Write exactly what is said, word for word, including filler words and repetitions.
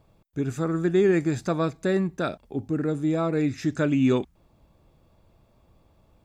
per far vedere che stava attenta o per ravviare il cicalio.